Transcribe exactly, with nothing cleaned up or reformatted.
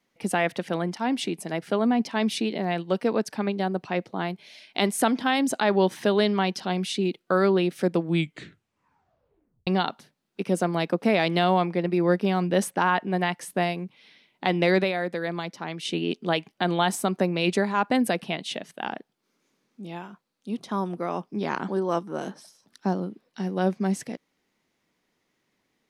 because I have to fill in timesheets, and I fill in my timesheet and I look at what's coming down the pipeline. And sometimes I will fill in my timesheet early for the week up because I'm like, okay, I know I'm going to be working on this, that, and the next thing. And there they are. They're in my timesheet. Like, unless something major happens, I can't shift that. Yeah. You tell them, girl. Yeah. We love this. I, I love my schedule.